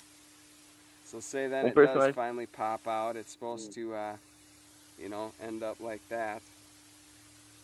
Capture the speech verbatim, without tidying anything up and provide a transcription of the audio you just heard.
So say that it does finally pop out, it's supposed to, uh, you know, end up like that.